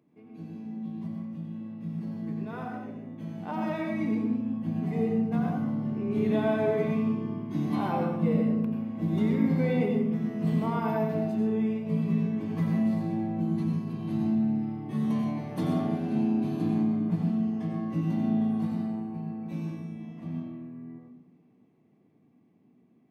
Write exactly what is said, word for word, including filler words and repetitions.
Good night, Irene. Good night, Irene. I'll get you in my dreams.